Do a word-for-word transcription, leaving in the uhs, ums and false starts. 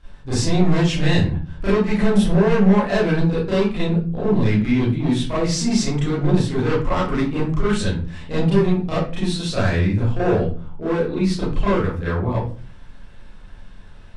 the same rich men, but it becomes more and more evident that they can only be of use by ceasing to administer their property in person and giving up to society the whole, or at least a part of their wealth.